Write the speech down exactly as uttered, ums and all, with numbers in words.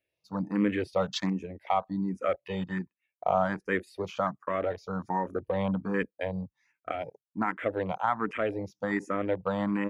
So when images start changing, copy needs updated. Uh, if they've switched out products or evolved the brand a bit, and uh, not covering the advertising space on their brand name,